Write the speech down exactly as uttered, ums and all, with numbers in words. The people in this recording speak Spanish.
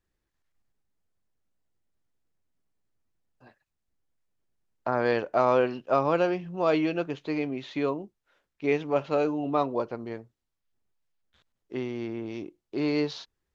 A ver, ahor- ahora mismo hay uno que está en emisión que es basado en un manga también. Y es